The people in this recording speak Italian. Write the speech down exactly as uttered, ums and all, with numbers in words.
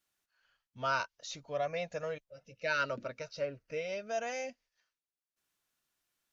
ma sicuramente non il Vaticano perché c'è il Tevere.